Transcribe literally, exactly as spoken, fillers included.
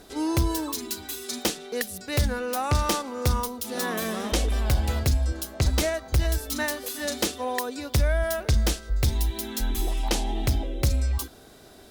Ooh, it's been a long, long time. I get this message for you, girl.